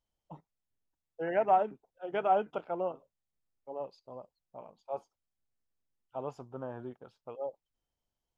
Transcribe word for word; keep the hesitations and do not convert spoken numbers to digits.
يا جدع انت، يا جدع انت خلاص. خلاص خلاص خلاص خلاص. خلاص ربنا يهديك يا اسطى.